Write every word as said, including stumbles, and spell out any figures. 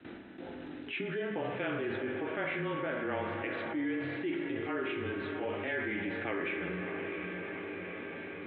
Children from families with professional backgrounds experience six encouragements for every discouragement.